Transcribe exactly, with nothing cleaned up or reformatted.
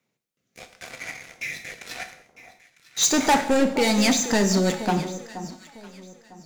Что такое пионерская зорька?